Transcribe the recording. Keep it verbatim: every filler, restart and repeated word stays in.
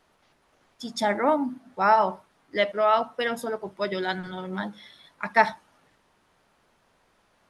Chicharrón, wow, le he probado, pero solo con pollo, la normal. Acá.